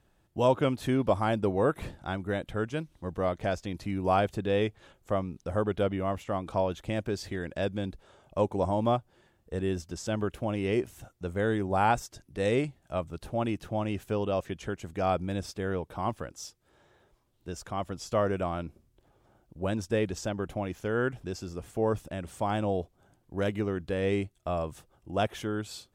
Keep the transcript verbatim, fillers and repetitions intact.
Welcome to Behind the Work. I'm Grant Turgeon. We're broadcasting to you live today from the Herbert W. Armstrong College campus here in Edmond, Oklahoma. It is December twenty-eighth, the very last day of the twenty twenty Philadelphia Church of God Ministerial Conference. This conference started on Wednesday, December twenty-third. This is the fourth and final regular day of lectures